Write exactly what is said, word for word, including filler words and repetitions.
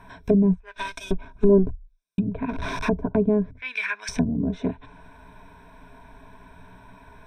به نسل بعدی منتقل کرد، حتی اگر خیلی حواسمون باشه.